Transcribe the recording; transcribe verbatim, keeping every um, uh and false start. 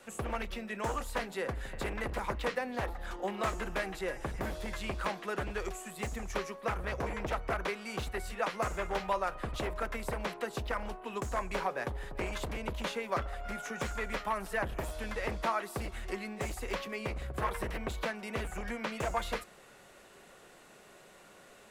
Müslüman ikindi ne olur sence? Cenneti hak edenler onlardır bence. Mülteci kamplarında öksüz yetim çocuklar ve oyuncaklar belli işte, silahlar ve bombalar. Şefkate ise muhtaç iken mutluluktan bir haber. Değişmeyen iki şey var, bir çocuk ve bir panzer. Üstünde entarisi, elinde ise ekmeği. Farz edilmiş kendine zulüm ile baş et.